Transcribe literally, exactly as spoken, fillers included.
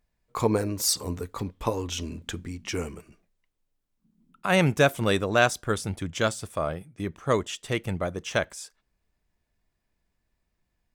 Comments on the compulsion to be German. I am definitely the last person to justify the approach taken by the Czechs.